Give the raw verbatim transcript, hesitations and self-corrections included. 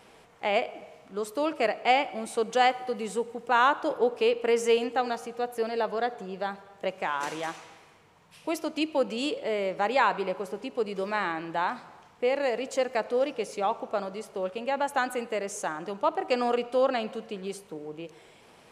è, lo stalker è un soggetto disoccupato o che presenta una situazione lavorativa precaria. Questo tipo di eh, variabile, questo tipo di domanda per ricercatori che si occupano di stalking è abbastanza interessante, un po' perché non ritorna in tutti gli studi